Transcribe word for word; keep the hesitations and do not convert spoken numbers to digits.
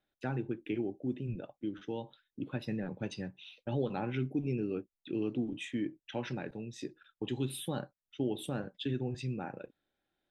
家里会给我固定的，比如说一块钱两块钱，然后我拿着这个固定的额额度去超市买东西，我就会算，说我算这些东西买了